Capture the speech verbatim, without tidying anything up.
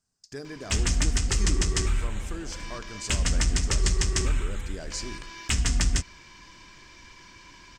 Extended hours with you from First Arkansas Bank and Trust. Member F D I C.